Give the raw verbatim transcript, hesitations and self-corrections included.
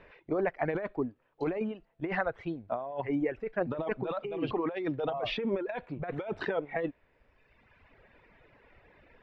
يقول لك انا باكل قليل ليه انا تخين؟ اه هي الفكره انت بتاكل ايه؟ ده انا مش قليل، ده انا آه. بشم الاكل بدخن. حلو.